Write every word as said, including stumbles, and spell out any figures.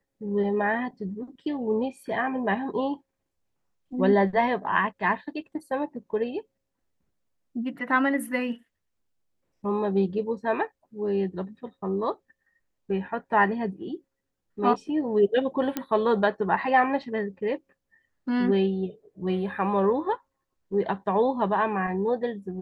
ومعاها تدوكي، ونفسي اعمل معاهم ايه، مم. ولا ده هيبقى عك. عارفه كيكه السمك الكوريه؟ دي بتتعمل ازاي؟ هما بيجيبوا سمك ويضربوه في الخلاط، ويحطوا عليها دقيق، اه. ماشي، ويضربوا كله في الخلاط بقى، تبقى حاجه عامله شبه الكريب. مم. وي... ويحمروها، ويقطعوها بقى مع النودلز